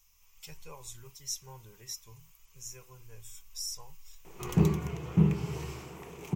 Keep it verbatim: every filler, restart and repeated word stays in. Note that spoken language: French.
quatorze lotissement de l'Eston, zéro neuf, cent.